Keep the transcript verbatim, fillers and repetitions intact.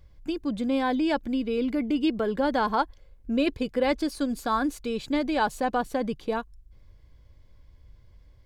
पुज्जने आह्‌ली अपनी रेलगड्डी गी बलगा दा हा, में फिकरै च सुनसान स्टेशनै दे आस्सै पास्सै दिक्खेआ।